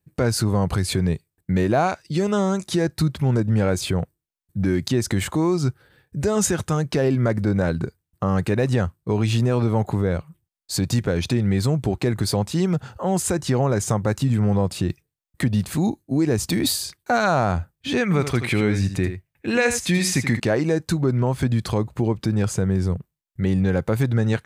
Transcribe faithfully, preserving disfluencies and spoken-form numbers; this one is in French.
pas souvent impressionné. Mais là, il y en a un qui a toute mon admiration. De qui est-ce que je cause? D'un certain Kyle MacDonald, un Canadien, originaire de Vancouver. Ce type a acheté une maison pour quelques centimes en s'attirant la sympathie du monde entier. Que dites-vous? Où est l'astuce? Ah, j'aime votre, votre curiosité. curiosité. L'astuce, c'est que Kyle a tout bonnement fait du troc pour obtenir sa maison. Mais il ne l'a pas fait de manière